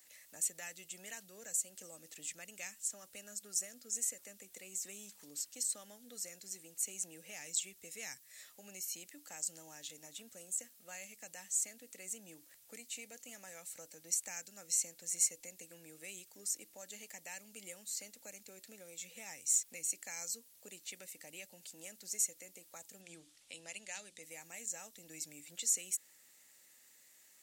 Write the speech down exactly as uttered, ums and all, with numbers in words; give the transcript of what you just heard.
Na cidade de Mirador, a cem quilômetros de Maringá, são apenas duzentos e setenta e três veículos, que somam duzentos e vinte e seis mil reais de I P V A. O município, caso não haja inadimplência, vai arrecadar cento e treze mil. Curitiba tem a maior frota do estado, novecentos e setenta e um mil veículos, e pode arrecadar um bilhão cento e quarenta e oito milhões de reais. Nesse caso, Curitiba ficaria com quinhentos e setenta e quatro mil. Em Maringá, o I P V A mais alto em dois mil e vinte e seis